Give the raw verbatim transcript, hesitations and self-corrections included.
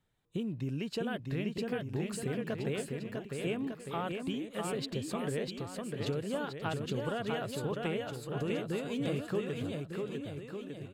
ᱤᱧ ᱫᱤल्ᱞᱤ ᱪᱟᱞᱟᱜ train ticket book ᱥᱮᱱ ᱠᱟᱛᱮ ᱮᱢ ᱟᱨ ᱴᱤ ᱮᱥ ᱥᱴᱮᱥᱚᱱ ᱨᱮ ᱡᱚᱨᱤᱭᱟ ᱟᱨ ᱡᱚᱵᱨᱟ ᱨᱮᱭᱟᱜ ᱥᱚ ᱛᱮ ᱫᱚᱭᱚᱜ ᱫᱚᱭᱚᱜ ᱤᱧ ᱟᱹᱭᱠᱟᱹᱣ ᱞᱮᱫᱟ ᱾